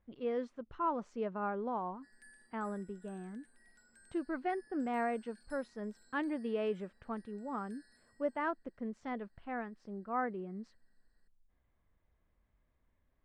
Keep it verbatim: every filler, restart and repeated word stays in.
It is the policy of our law, Allen began, to prevent the marriage of persons under the age of twenty-one without the consent of parents and guardians.